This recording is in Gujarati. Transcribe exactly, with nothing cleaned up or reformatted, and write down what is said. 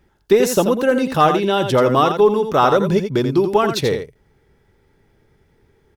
તે સમુદ્રની ખાડીના જળમાર્ગોનું પ્રારંભિક બિંદુ પણ છે.